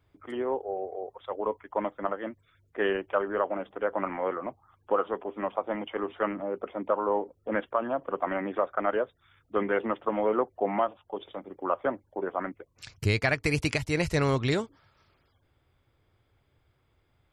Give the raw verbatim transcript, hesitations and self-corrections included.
Clio o, o seguro que conocen a alguien que, que ha vivido alguna historia con el modelo, ¿no? Por eso pues nos hace mucha ilusión eh, presentarlo en España, pero también en Islas Canarias, donde es nuestro modelo con más coches en circulación, curiosamente. ¿Qué características tiene este nuevo Clio?